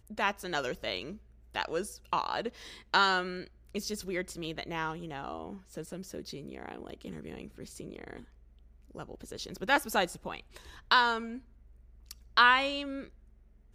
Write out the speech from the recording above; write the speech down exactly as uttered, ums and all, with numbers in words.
that's another thing that was odd. Um, it's just weird to me that now, you know, since I'm so junior, I'm like interviewing for senior level positions, but that's besides the point. Um, I'm